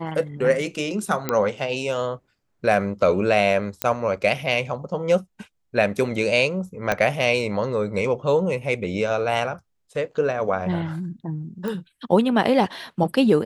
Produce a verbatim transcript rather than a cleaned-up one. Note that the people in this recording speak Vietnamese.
ít đưa ra À, ý kiến xong rồi hay ờ, làm tự làm, xong rồi cả hai không có thống nhất làm chung dự án, mà cả hai thì mỗi người nghĩ một hướng thì hay bị ờ, la lắm, sếp cứ la hoài à. à, à. Ủa nhưng mà ý là một cái dự